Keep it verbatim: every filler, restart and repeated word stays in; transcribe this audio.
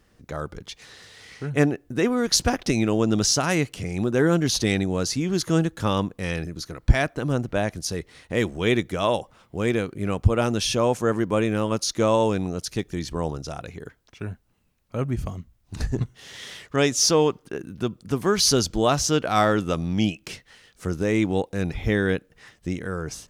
garbage. Sure. And they were expecting, you know, when the Messiah came, their understanding was he was going to come and he was going to pat them on the back and say, hey, way to go. Way to, you know, put on the show for everybody. Now let's go and let's kick these Romans out of here. Sure. That would be fun. Right. So the, the verse says, blessed are the meek, for they will inherit the earth.